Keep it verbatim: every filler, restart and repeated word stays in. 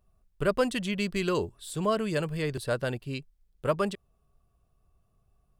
ప్రపంచ జిడిపిలో సుమారు ఎనభై ఐదు శాతానికి ప్రపంచ